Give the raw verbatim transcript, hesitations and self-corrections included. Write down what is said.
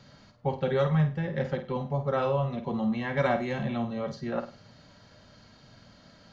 Posteriormente efectuó un posgrado en Economía Agraria en la Universidad